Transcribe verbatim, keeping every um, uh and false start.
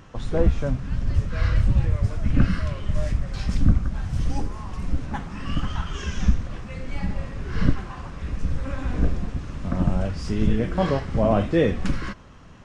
Station. I see a condor. Well, I did.